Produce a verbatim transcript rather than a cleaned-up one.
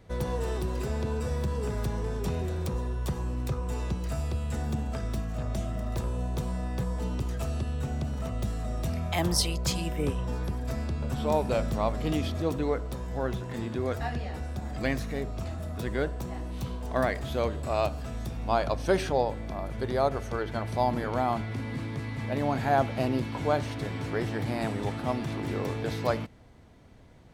M Z T V. Solve that problem. Can you still do it? Horizontal? Can you do it? Oh, yes. Landscape? Is it good? Yes. All right, so uh, my official uh, videographer is going to follow me around. Anyone have any questions? Raise your hand. We will come to you, just like